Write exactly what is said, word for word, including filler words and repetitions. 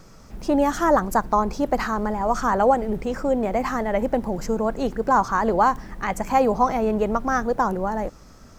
ทีนี้ค่ะหลังจากตอนที่ไปทานมาแล้วอะค่ะแล้ววันอื่นที่ขึ้นเนี่ยได้ทานอะไรที่เป็นผงชูรสอีกหรือเปล่าคะหรือว่าอาจจะแค่อยู่ห้องแอร์เย็นๆมากๆหรือเปล่าหรือว่าอะไร